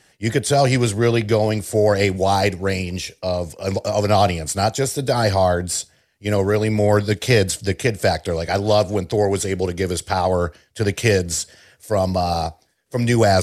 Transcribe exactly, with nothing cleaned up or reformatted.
You could tell he was really going for a wide range of, of, of an audience, not just the diehards, you know, really more the kids, the kid factor. Like I love when Thor was able to give his power to the kids from, uh, from New Asgard.